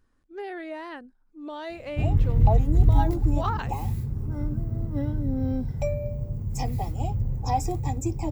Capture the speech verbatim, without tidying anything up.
Marianne, my angel, my wife. 전방에 과속 방지턱